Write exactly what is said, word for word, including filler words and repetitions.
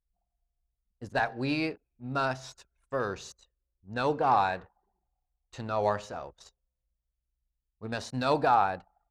is that we must first know God to know ourselves. We must know God